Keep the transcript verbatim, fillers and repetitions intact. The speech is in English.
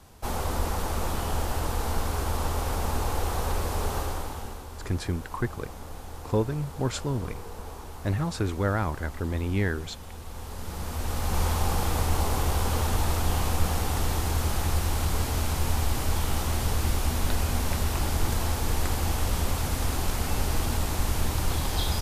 It's consumed quickly, clothing more slowly, and houses wear out after many years.